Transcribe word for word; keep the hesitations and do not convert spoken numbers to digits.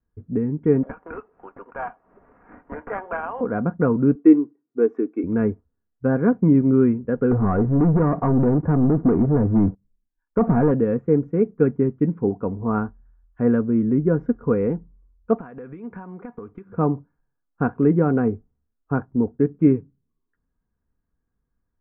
đến trên đất nước của chúng ta. Những trang báo đã bắt đầu đưa tin về sự kiện này và rất nhiều người đã tự hỏi lý do ông đến thăm nước Mỹ là gì. Có phải là để xem xét cơ chế chính phủ Cộng hòa hay là vì lý do sức khỏe? Có phải để viếng thăm các tổ chức không? Hoặc lý do này, hoặc mục đích kia.